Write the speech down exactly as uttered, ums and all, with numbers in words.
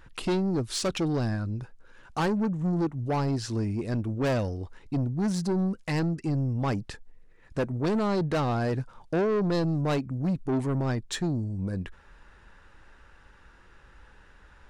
king of such a land, I would rule it wisely and well, in wisdom and in might, that when I died all men might weep over my tomb and